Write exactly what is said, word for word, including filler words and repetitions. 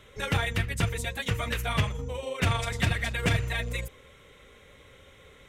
The right, let me chop it, shelter you from the storm. Hold on, girl, I got the right tactics.